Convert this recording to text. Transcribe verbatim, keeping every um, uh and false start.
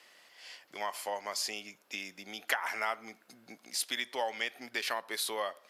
de uma forma assim, de, de me encarnar espiritualmente, me deixar uma pessoa